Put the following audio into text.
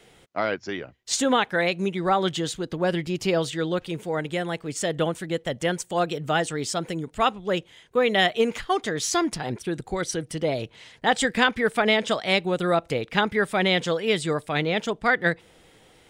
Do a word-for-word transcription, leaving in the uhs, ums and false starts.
All right, see ya. Stu Macher, ag meteorologist, with the weather details you're looking for. And again, like we said, don't forget that dense fog advisory is something you're probably going to encounter sometime through the course of today. That's your Compeer Financial Ag Weather Update. Compeer Financial is your financial partner.